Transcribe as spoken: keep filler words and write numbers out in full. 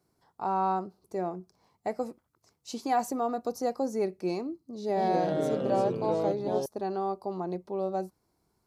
A tyjo, jako všichni asi máme pocit jako z Jirky, že je, si bral jako každého stranu jako manipulovat.